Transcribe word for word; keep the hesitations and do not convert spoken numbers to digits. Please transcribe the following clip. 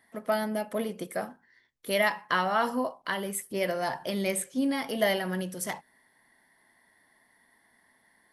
propaganda política que era abajo a la izquierda, en la esquina y la de la manito. O sea,